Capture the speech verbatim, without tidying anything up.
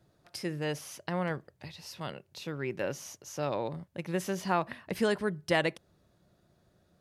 to this. I want to, I just want to read this. So like, this is how I feel like we're dedicated.